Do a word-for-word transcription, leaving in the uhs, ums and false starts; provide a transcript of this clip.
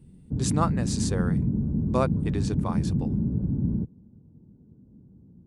It is not necessary, but it is advisable.